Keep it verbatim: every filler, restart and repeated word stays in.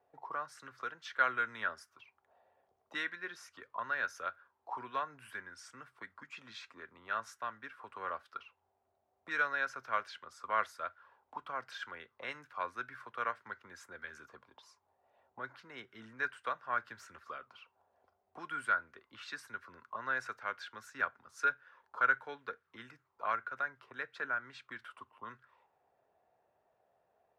kuran sınıfların çıkarlarını yansıtır. Diyebiliriz ki anayasa, kurulan düzenin sınıf ve güç ilişkilerini yansıtan bir fotoğraftır. Bir anayasa tartışması varsa, bu tartışmayı en fazla bir fotoğraf makinesine benzetebiliriz. Makineyi elinde tutan hakim sınıflardır. Bu düzende işçi sınıfının anayasa tartışması yapması, karakolda eli arkadan kelepçelenmiş bir tutuklunun